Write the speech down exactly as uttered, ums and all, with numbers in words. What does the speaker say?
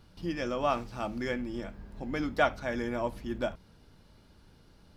ที่ในระหว่างสามเดือนนี้อ่ะผมไม่รู้จักใครเลยในออฟฟิศอ่ะ